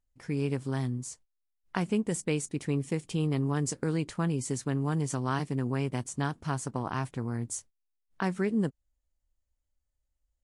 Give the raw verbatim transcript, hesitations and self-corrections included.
Creative lens. I think the space between fifteen and one's early twenties is when one is alive in a way that's not possible afterwards. I've written the